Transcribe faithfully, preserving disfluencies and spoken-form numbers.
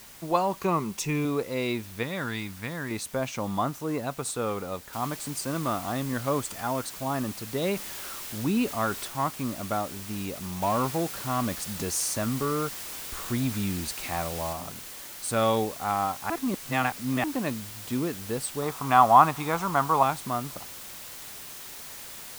Welcome to a very, very special monthly episode of Comics and Cinema. I am your host, Alex Klein, and today we are talking about the Marvel Comics December Previews catalog. So, uh, I'm going to do it this way from now on. If you guys remember last month,